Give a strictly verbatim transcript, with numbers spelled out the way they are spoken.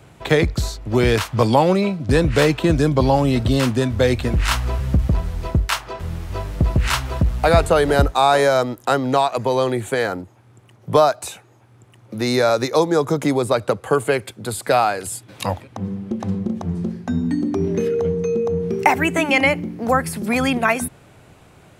Cakes with bologna, then bacon, then bologna again, then bacon. I gotta tell you, man, I, um, I'm not a bologna fan, but the, uh, the oatmeal cookie was like the perfect disguise. Oh. Everything in it works really nice.